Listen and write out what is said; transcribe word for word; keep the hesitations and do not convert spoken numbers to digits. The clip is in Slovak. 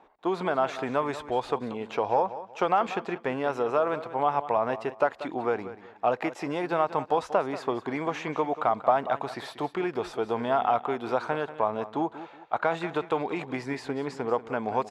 Tu sme našli nový spôsob niečoho, čo nám šetrí peniaze a zároveň to pomáha planete, tak ti uverím. Ale keď si niekto na tom postaví svoju greenwashingovú kampaň, ako si vstúpili do svedomia a ako idú zachraňovať planetu a každý, kto tomu ich biznisu, nemyslím ropnému, hoci